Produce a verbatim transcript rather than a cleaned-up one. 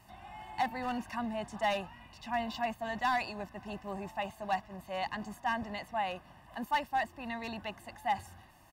Everyone's come here today to try and show solidarity with the people who face the weapons here and to stand in its way. And so far it's been a really big success.